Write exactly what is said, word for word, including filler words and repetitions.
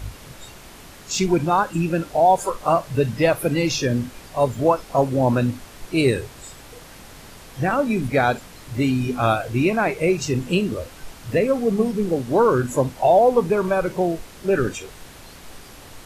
She would not even offer up the definition of what a woman is. Now you've got the uh, the N I H in England. They are removing a word from all of their medical literature.